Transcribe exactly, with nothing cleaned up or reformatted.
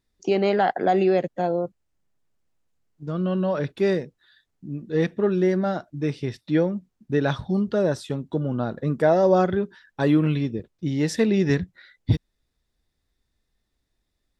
tiene la, la Libertador. No, no, no, es que mm, es problema de gestión de la Junta de Acción Comunal. En cada barrio hay un líder y ese líder